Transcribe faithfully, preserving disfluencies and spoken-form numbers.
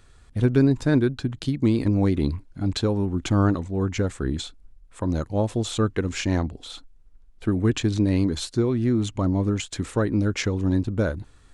It had been intended to keep me in waiting until the return of Lord Jeffreys from that awful circuit of shambles, through which his name is still used by mothers to frighten their children into bed.